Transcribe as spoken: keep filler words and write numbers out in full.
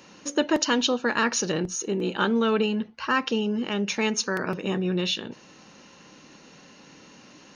There is the potential for accidents in the unloading, packing, and transfer of ammunition.